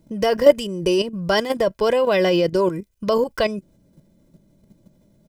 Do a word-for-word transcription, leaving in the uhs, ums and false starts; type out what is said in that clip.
ದಘದಿಂಡೆ ಬನದ ಪೊರವಳಯದೊಳ್ ಬಹುಕಂಠ